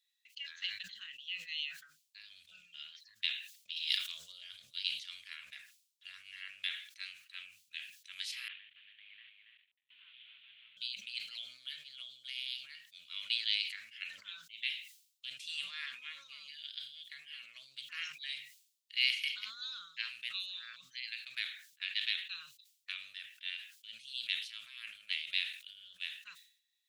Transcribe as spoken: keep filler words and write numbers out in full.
จะแก้ไขปัญหานี้ยังไงอะคะถ้าของผมเหรอถ้าแบบมี power นะผมก็เห็นช่องทางแบบพลังงานแบบทางทำแบบธรรมชาติมีมีลมนะมีลมแรงนะผมเอานี่เลยกังหันลมดีไหมพื้นที่ว่างว่างเยอะๆเออกังหันลมไปตั้งเลยทำเป็นฟาร์มเลยแล้วก็แบบอาจจะแบบทำแบบอ่าพื้นที่แบบชาวบ้านคนไหนแบบเออแบบ